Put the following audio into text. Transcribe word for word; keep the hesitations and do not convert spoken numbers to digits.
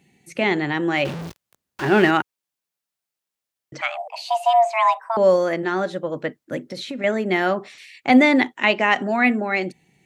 skin. And I'm like, I don't know. She seems really cool and knowledgeable, but like, does she really know? And then I got more and more into